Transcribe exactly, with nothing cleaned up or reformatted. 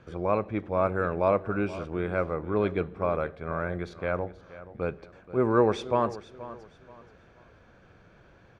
There's a lot of people out here and a lot of producers. We have a really good product in our Angus cattle, but we have a real response.